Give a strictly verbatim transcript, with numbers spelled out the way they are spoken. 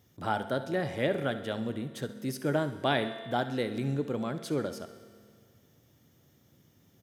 भारतांतल्या हेर राज्यांमदीं छत्तीसगढांत बायल दादले लिंग प्रमाण चड आसा.